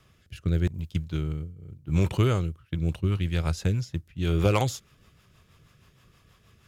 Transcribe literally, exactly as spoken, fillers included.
puisqu'on avait une équipe de, de Montreux, hein, de Montreux, Rivière-à-Sens, et puis euh, Valence.